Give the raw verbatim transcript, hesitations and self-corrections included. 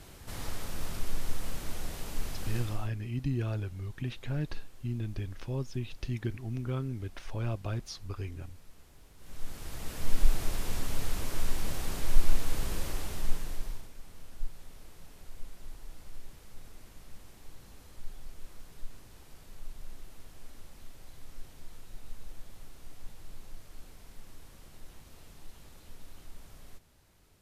Es wäre eine ideale Möglichkeit, ihnen den vorsichtigen Umgang mit Feuer beizubringen.